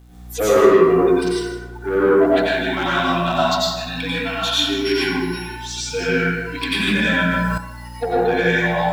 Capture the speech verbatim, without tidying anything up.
So we can do that all day long.